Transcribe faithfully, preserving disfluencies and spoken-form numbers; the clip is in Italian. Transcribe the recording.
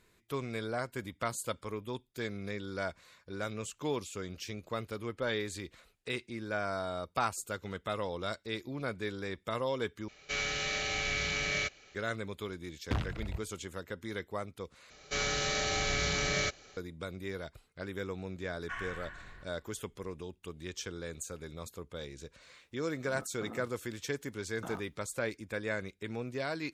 tonnellate di pasta prodotte nel, l'anno scorso in cinquantadue paesi, e la pasta come parola è una delle parole più grande motore di ricerca, quindi questo ci fa capire quanto di bandiera a livello mondiale per uh, questo prodotto di eccellenza del nostro paese. Io ringrazio Riccardo Felicetti, presidente dei Pastai Italiani e Mondiali.